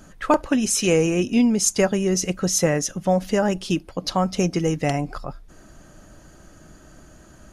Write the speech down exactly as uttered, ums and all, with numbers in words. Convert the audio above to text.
Trois policiers et une mystérieuse Écossaise vont faire équipe pour tenter de les vaincre.